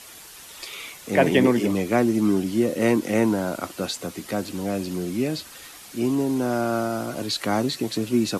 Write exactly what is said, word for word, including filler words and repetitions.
Κάτι ε, καινούργιο. Η μεγάλη δημιουργία, ένα από τα συστατικά της μεγάλης δημιουργίας είναι να ρισκάρεις και να ξεφύγεις